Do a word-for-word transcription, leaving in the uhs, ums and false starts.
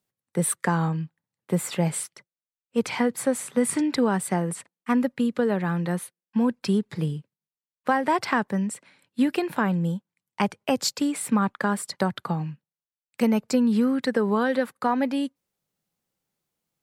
this calm, this rest. It helps us listen to ourselves and the people around us more deeply. While that happens, you can find me at h t smartcast dot com, connecting you to the world of comedy,